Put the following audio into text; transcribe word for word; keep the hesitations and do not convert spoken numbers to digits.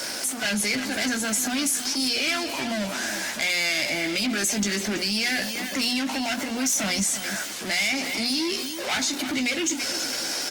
Se fazer através das ações que eu, como é, é, membro dessa diretoria, tenho como atribuições, né? E eu acho que primeiro de